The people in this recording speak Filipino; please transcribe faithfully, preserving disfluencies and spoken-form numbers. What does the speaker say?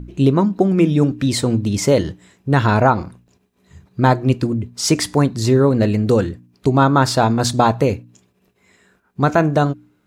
limampu milyong pisong diesel na harang. Magnitude six point zero na lindol, tumama sa Masbate. Matandang